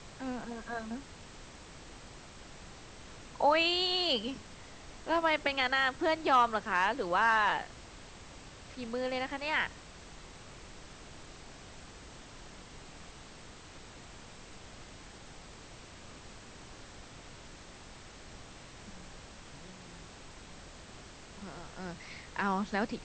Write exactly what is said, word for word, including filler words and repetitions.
เออเออเออโอ้ยแล้วทำไมเป็นงานน่ะเพื่อนยอมเหรอคะหรือว่าฝีมือเลยนะคะเนี่ยเออเออเออเอาแล้วที